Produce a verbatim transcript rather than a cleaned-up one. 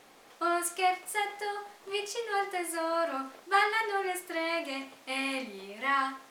Ho scherzato vicino al tesoro, ballano le streghe e l'ira